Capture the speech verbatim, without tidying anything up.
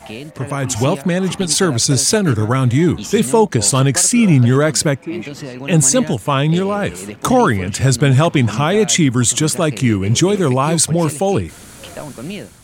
provides wealth management services centered around you. They focus on exceeding your expectations and simplifying your life. Corient has been helping high achievers just like you enjoy their lives more fully.